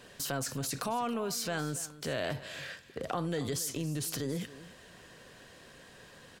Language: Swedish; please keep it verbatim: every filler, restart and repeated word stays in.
svensk musikal och svensk eh, nöjesindustri.